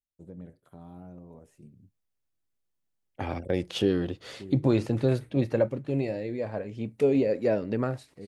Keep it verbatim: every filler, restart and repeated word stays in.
de mercado, así. Ah, re chévere. ¿Y Sí, pudiste entonces, tuviste la oportunidad de viajar a Egipto y a, y a dónde más?